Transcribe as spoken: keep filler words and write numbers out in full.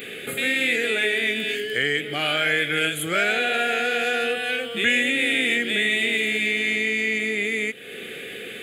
feeling, it might as well be me.